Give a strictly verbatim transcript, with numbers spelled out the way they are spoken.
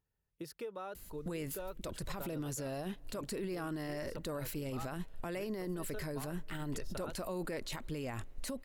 with Doctor Pavlo Mazur, Doctor Uliana Dorofieva, Elena Novikova and Doctor Olga Chaplya, talking